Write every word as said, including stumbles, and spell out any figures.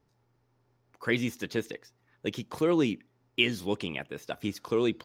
crazy statistics. Like, he clearly is looking at this stuff. He's clearly